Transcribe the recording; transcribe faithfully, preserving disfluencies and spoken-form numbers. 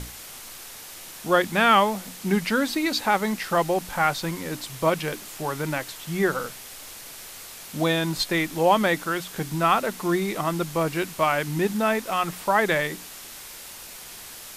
Right now, New Jersey is having trouble passing its budget for the next year. When state lawmakers could not agree on the budget by midnight on Friday,